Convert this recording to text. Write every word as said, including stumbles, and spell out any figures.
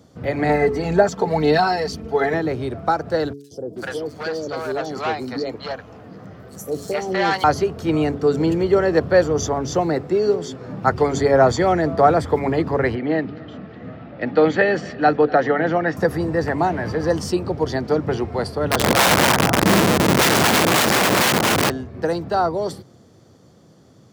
En Medellín las comunidades pueden elegir parte del presupuesto de la ciudad en que se invierte. Este, este año casi quinientos mil millones de pesos son sometidos a consideración en todas las comunas y corregimientos. Entonces las votaciones son este fin de semana, ese es el cinco por ciento del presupuesto de la ciudad. El treinta de agosto